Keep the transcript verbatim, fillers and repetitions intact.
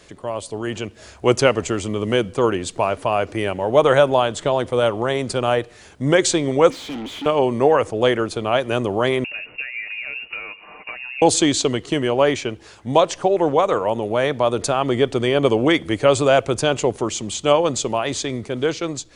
across the region with temperatures into the mid thirties by five p m Our weather headlines calling for that rain tonight, mixing with some snow north later tonight, and then the rain. We'll see some accumulation. Much colder weather on the way by the time we get to the end of the week because of that potential for some snow and some icing conditions.